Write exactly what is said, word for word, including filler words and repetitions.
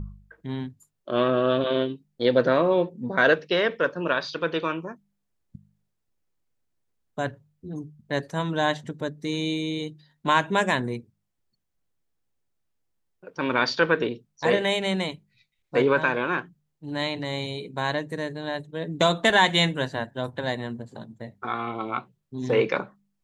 हम्म। अ, ये बताओ, भारत के प्रथम राष्ट्रपति कौन थे? प- प्रथम राष्ट्रपति महात्मा गांधी। प्रथम राष्ट्रपति? अरे सही। नहीं नहीं नहीं। सही बता प्रथम। रहे हो ना? नहीं नहीं, भारत के प्रथम राष्ट्रपति डॉक्टर राजेंद्र प्रसाद, डॉक्टर राजेंद्र प्रसाद थे। हाँ, हम्म। सही कहा।